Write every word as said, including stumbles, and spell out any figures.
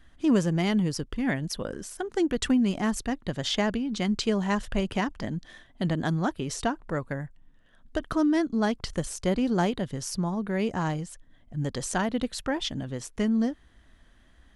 He was a man whose appearance was something between the aspect of a shabby, genteel half-pay captain and an unlucky stockbroker. But Clement liked the steady light of his small gray eyes and the decided expression of his thin lips.